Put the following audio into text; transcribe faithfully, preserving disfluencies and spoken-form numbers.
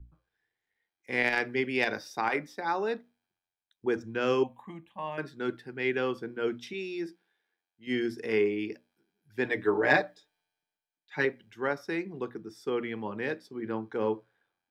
and maybe add a side salad with no croutons, no tomatoes, and no cheese. Use a vinaigrette type dressing. Look at the sodium on it so we don't go